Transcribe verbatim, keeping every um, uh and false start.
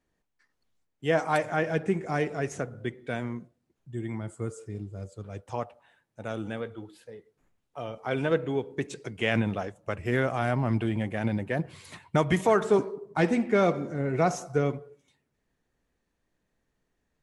Yeah, I, I, I think I, I said big time during my first sales as well. I thought that I'll never do say, uh, I'll never do a pitch again in life, but here I am, I'm doing again and again. Now before, so I think, um, uh, Russ, the,